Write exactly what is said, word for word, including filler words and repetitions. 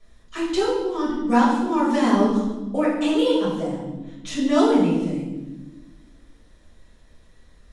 I don't want Ralph Marvell or any of them to know anything.